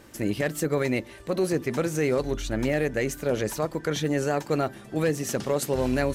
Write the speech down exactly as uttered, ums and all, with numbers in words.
i Hercegovini poduzeti brze i odlučne mjere da istraže svako kršenje zakona u vezi sa proslavom neuspješnosti